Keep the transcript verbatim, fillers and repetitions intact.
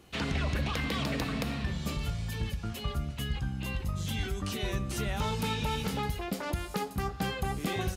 You can tell me